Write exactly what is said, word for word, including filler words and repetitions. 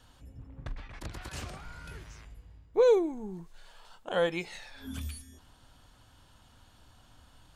Woo! Alrighty.